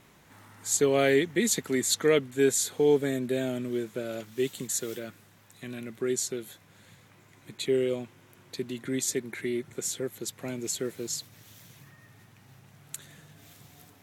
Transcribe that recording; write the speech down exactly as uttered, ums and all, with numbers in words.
So I basically scrubbed this whole van down with uh, baking soda and an abrasive material to degrease it and create the surface, prime the surface.